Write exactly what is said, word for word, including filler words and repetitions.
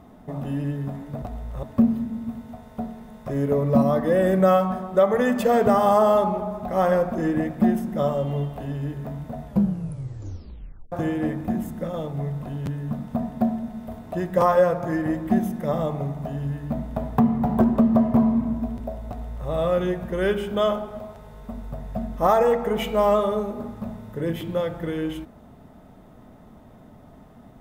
तेरो लागे ना दमड़ी छदाम काया तेरे किस काम की, तेरे किस काम की, कि काया तेरी किस काम की। हरे कृष्णा हरे कृष्णा कृष्णा कृष्ण